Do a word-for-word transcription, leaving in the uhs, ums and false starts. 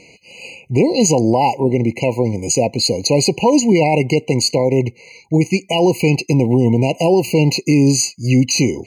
There is a lot we're going to be covering in this episode, so I suppose we ought to get things started with the elephant in the room, and that elephant is you two.